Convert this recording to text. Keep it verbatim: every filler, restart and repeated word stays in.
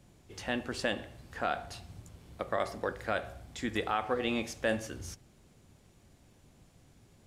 ten percent cut, across the board cut, to the operating expenses.